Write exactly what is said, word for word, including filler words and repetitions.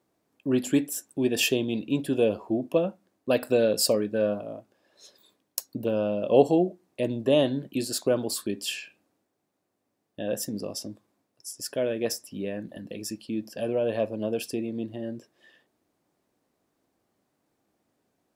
retreat with the shaman into the hupa, like the sorry the the oho, and then use the scramble switch. Yeah, that seems awesome. Let's discard, I guess, T N and execute. I'd rather have another stadium in hand.